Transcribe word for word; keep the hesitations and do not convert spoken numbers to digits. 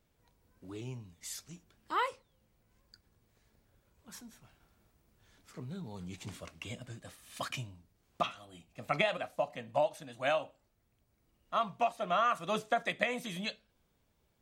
Wayne sleep. Aye. Listen, from now on you can forget about the fucking bally. You can forget about the fucking boxing as well. I'm busting my ass for those fifty pences and you...